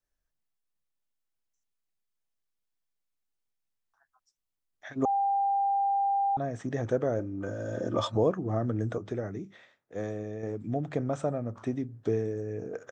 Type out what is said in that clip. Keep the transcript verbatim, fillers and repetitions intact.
حلو. انا يا سيدي هتابع ال- الاخبار وهعمل اللي انت قلت لي عليه. آه، ممكن مثلا ابتدي